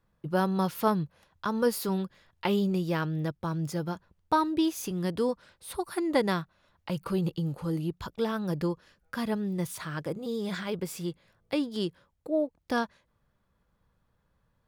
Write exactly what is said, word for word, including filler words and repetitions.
ꯃꯐꯝ ꯑꯃꯁꯨꯡ ꯑꯩꯅ ꯌꯥꯝꯅ ꯄꯥꯝꯖꯕ ꯄꯥꯝꯕꯤꯁꯤꯡ ꯑꯗꯨ ꯁꯣꯛꯍꯟꯗꯅ ꯑꯩꯈꯣꯏꯅ ꯏꯪꯈꯣꯜꯒꯤ ꯐꯛꯂꯥꯡ ꯑꯗꯨ ꯀꯔꯝꯅ ꯁꯥꯒꯅꯤ ꯍꯥꯏꯕꯁꯤ ꯑꯩꯒꯤ ꯀꯣꯛꯇ